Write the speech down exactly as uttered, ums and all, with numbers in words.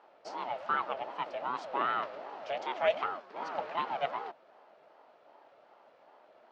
Solo five hundred fifty horsepower G T three car is completely different.